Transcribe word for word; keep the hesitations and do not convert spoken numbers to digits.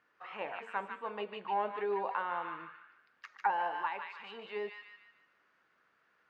hair. Some people may be going through um, uh, life changes.